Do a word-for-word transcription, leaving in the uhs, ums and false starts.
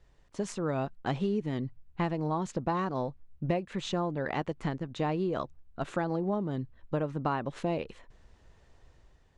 Sisera, a heathen, having lost a battle, begged for shelter at the tent of Jael, a friendly woman, but of the Bible faith.